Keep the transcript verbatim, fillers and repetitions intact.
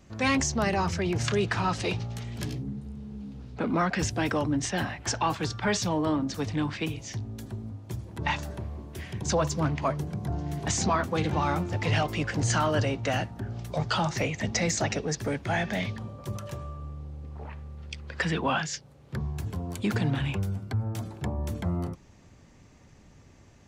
Banks might offer you free coffee, but Marcus by Goldman Sachs offers personal loans with no fees. Ever. So what's more important? A smart way to borrow that could help you consolidate debt, or coffee that tastes like it was brewed by a bank? Because it was. You can money.